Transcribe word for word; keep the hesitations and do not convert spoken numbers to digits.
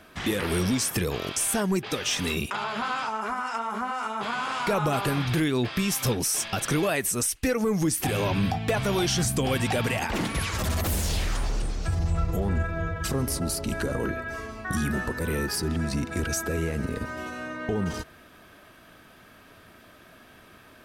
Первый выстрел самый точный. Kabak and Drill Pistols открывается с первым выстрелом пятого и шестого декабря. Он французский король. Ему покоряются люди и расстояния. Он